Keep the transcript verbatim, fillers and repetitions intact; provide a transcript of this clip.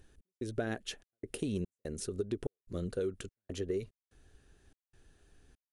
His batch had a keen sense of the deportment owed to tragedy.